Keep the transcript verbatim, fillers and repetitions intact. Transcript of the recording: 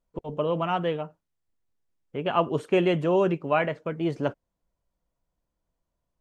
ऊपर वो बना देगा। ठीक है, अब उसके लिए जो रिक्वायर्ड एक्सपर्टीज लग